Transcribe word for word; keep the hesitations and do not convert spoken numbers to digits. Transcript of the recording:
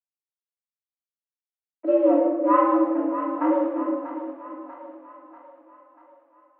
Привет, я Алиса. Алиса.